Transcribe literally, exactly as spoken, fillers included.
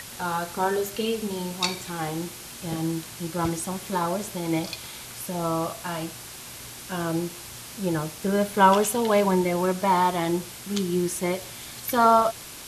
uh, Carlos gave me one time, and he brought me some flowers in it. So I, um, you know, threw the flowers away when they were bad and reuse it. So